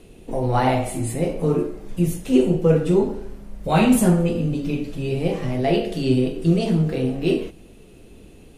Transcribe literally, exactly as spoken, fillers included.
और Y axis है, और इसके ऊपर जो पॉइंट्स हमने इंडिकेट किए हैं, हाईलाइट किए हैं, इन्हें हम कहेंगे